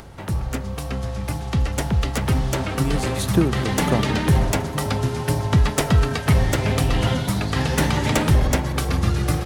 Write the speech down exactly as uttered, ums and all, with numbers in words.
music studio dot com